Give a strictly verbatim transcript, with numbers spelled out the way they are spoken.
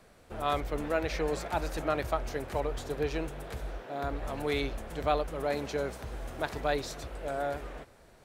I'm from Renishaw's Additive Manufacturing Products division, um, and we develop a range of metal-based uh,